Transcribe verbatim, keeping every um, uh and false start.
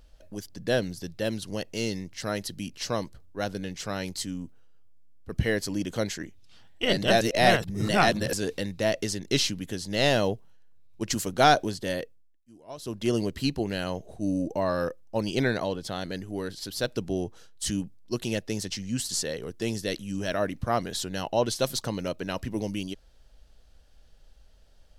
with the Dems. The Dems went in trying to beat Trump rather than trying to prepare to lead a country. Yeah, and that, that, yeah, and, that is a, and that is an issue because now what you forgot was that you're also dealing with people now who are on the internet all the time and who are susceptible to looking at things that you used to say or things that you had already promised. So now all this stuff is coming up and now people are going to be in your